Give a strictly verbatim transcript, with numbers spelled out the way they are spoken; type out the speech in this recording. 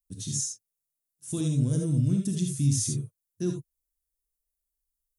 Foi um ano muito difícil. Eu